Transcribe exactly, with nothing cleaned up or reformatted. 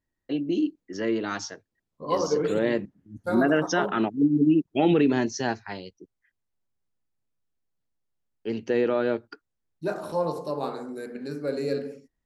قلبي زي العسل. اه ده يا باشا دي الذكريات في فعلا المدرسه صح. انا عمري عمري ما هنساها في حياتي. انت ايه رايك؟ لا خالص طبعا، إن بالنسبه لي